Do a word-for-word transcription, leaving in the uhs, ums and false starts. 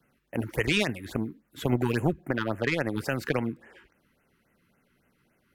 en förening som, som går ihop med en annan förening och sen ska de